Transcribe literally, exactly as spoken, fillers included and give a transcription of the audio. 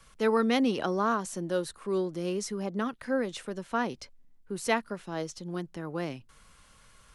There were many, alas, in those cruel days who had not courage for the fight, who sacrificed and went their way.